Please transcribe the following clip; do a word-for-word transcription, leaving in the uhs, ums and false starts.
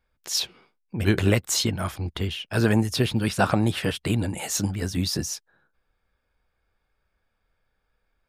mit Plätzchen auf dem Tisch. Also wenn Sie zwischendurch Sachen nicht verstehen, dann essen wir Süßes.